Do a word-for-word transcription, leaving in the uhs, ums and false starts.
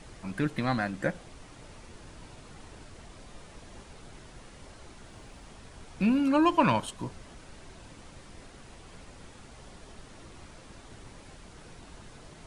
ultimamente. Mm, non lo conosco.